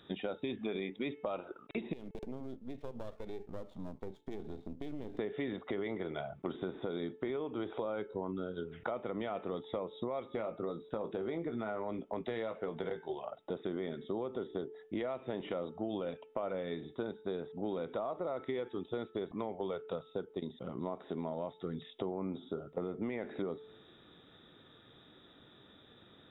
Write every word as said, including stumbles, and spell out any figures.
cenšas izdarīt vispār visiem, bet nu, vislabāk arī vecumā pēc piecdesmit pirmie tie fiziskie vingrinājumi, kurus es arī pildu visu laiku, un katram jāatrod savs svars, jāatrod savu tie vingrinājumi, un, un tie jāpilda regulāri. Tas ir viens. Otrs ir jācenšas gulēt pareizi, censties gulēt ātrāk iet un censties nogulēt tās septiņas, maksimāli astoņas stundas. Tad miegs ļoti